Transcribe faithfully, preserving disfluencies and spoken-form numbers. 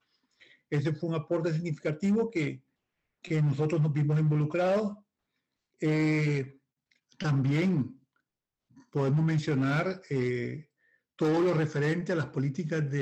Ese fue un aporte significativo que, que nosotros nos vimos involucrados. Eh, también podemos mencionar eh, todo lo referente a las políticas de